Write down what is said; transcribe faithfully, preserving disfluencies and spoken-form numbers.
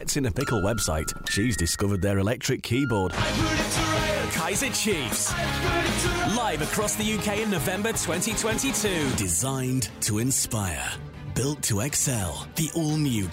It's in a Pickle website. She's discovered their electric keyboard. Kaiser Chiefs. Live across the U K in November twenty twenty-two. Designed to inspire. Built to excel. The all-new